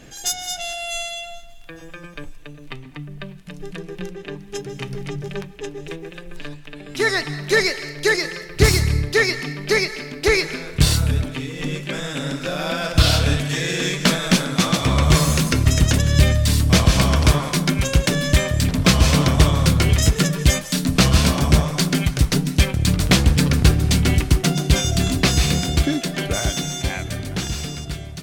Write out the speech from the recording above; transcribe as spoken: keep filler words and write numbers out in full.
Kick it, kick it, kick it, kick it, kick it, kick it, kick it.